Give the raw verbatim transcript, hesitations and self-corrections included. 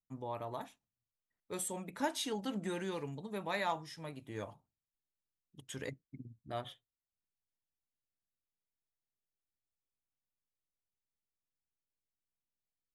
bu aralar. Ve son birkaç yıldır görüyorum bunu ve bayağı hoşuma gidiyor bu tür etkinlikler.